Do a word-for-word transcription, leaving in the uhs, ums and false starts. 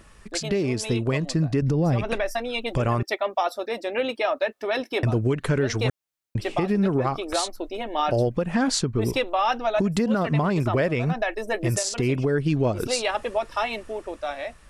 Six days they went and did the like, but on and the woodcutters were hid in the rocks, all but Hassebu, who did not mind wetting and stayed where he was.